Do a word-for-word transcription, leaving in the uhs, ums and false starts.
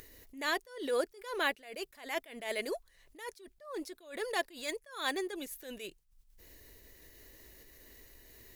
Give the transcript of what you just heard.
నాతో లోతుగా మాట్లాడే కళాఖండాలను నా చుట్టూ ఉంచుకోవడం నాకు ఎంతో ఆనందం ఇస్తుంది.